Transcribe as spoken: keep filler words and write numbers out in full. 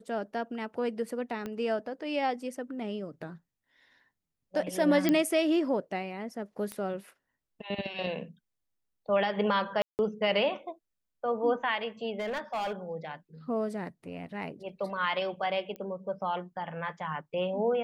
सोचा होता, अपने आप को एक दूसरे को टाइम दिया होता, तो ये आज ये सब नहीं होता। तो वही ना। समझने से ही होता है यार सब कुछ सॉल्व। हम्म। थोड़ा दिमाग का यूज करे तो वो सारी चीजें ना सॉल्व हो जाती हैं। हो जाती है, राइट। ये तुम्हारे ऊपर है कि तुम उसको सॉल्व करना चाहते हो या